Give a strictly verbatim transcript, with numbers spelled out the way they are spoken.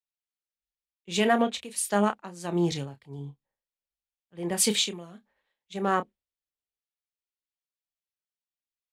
Žena mlčky vstala a zamířila k ní. Linda si všimla, že má